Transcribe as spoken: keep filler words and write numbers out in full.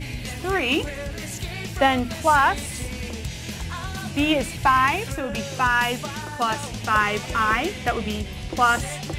three. Then plus, b is five, so it would be five plus five i. That would be plus